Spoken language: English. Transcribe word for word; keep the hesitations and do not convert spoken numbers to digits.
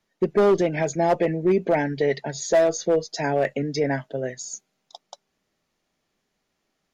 The building has now been rebranded as Salesforce Tower Indianapolis.